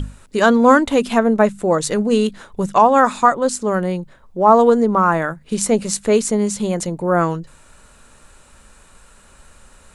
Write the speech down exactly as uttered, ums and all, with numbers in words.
The unlearned take heaven by force, and we, with all our heartless learning, wallow in the mire. He sank his face in his hands and groaned.